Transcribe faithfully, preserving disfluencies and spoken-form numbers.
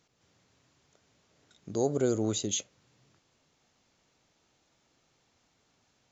добрый русич